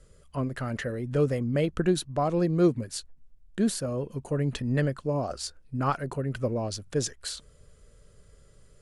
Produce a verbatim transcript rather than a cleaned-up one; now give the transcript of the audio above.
on the contrary, though they may produce bodily movements, do so according to mnemic laws, not according to the laws of physics.